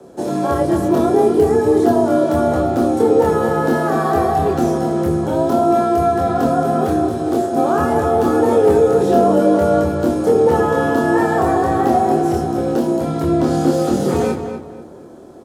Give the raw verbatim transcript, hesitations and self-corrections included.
I just wanna use your love tonight. Oh, I don't wanna lose your love tonight.